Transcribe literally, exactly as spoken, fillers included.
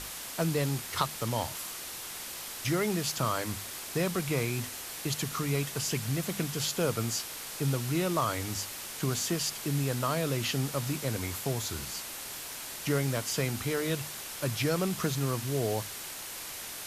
and then cut them off. During this time, their brigade is to create a significant disturbance in the rear lines to assist in the annihilation of the enemy forces. During that same period, a German prisoner of war